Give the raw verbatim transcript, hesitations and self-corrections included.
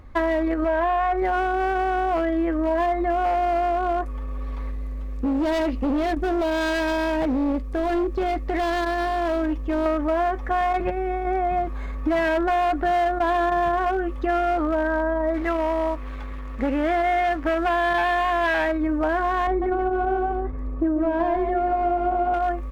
Való, való, я гребла тонкий трауки вакаре, ляла белауки валю, гребла валю, валю.